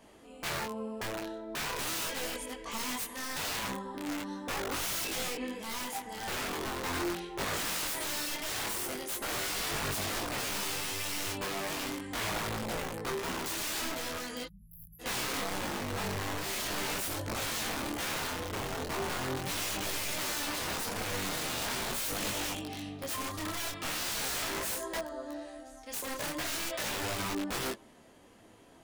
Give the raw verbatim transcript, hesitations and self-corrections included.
What is the past now? What didn't last now? It's not us, it's not There's nothing like us. There's nothing like us.